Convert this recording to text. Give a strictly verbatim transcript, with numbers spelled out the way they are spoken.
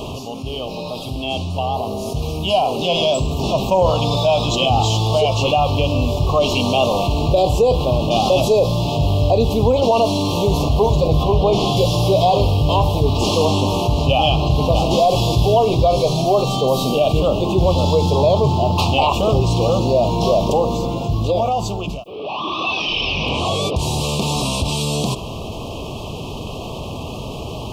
Deal because you can add bottom. Yeah, yeah, yeah. Authority without just yeah. getting scratchy. Without getting crazy metal. That's it, man. Yeah. That's it. And if you really want to use the boost in a cool way, you, get, you add it after your distortion. Yeah. yeah. Because yeah. if you add it before, you got to get more distortion. Yeah, if, sure. If you want to raise the level yeah, after sure. distortion. Sure. Yeah, yeah, of course. So yeah. what else have we got?